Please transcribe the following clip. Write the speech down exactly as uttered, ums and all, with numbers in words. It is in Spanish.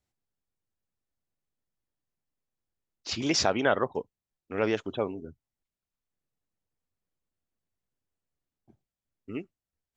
Chile Sabina Rojo. No lo había escuchado nunca. ¿Mm?